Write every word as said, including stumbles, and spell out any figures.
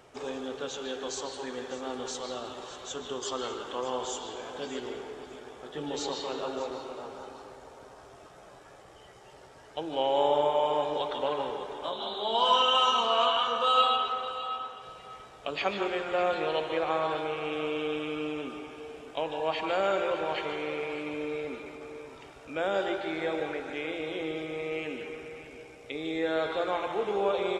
فإن تسوية الصف من تمام الصلاة. سدوا الخلل، تراصوا، اعتدلوا، أتموا الصف الأول. الله أكبر، الله أكبر. الحمد لله رب العالمين، الرحمن الرحيم، مالك يوم الدين، إياك نعبد وإياك